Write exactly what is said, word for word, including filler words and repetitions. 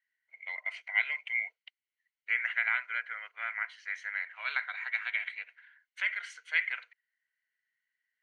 لو وقفت تعلم تموت. لان احنا العالم دلوقتي بقى متغير، ما عادش زي زمان. هقول لك على حاجه حاجه اخيره. فاكر فاكر